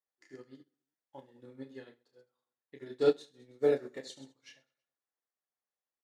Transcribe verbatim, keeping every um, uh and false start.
Curie en est nommé directeur et le dote d'une nouvelle allocation de recherche.